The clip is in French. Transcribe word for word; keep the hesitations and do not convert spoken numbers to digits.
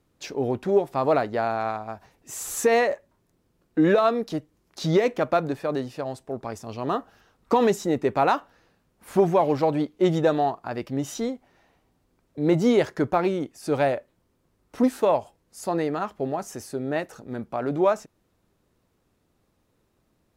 au retour. Enfin voilà, il y a... c'est l'homme qui est, qui est capable de faire des différences pour le Paris Saint-Germain. Quand Messi n'était pas là, il faut voir aujourd'hui, évidemment, avec Messi, mais dire que Paris serait plus fort sans Neymar, pour moi, c'est se mettre même pas le doigt.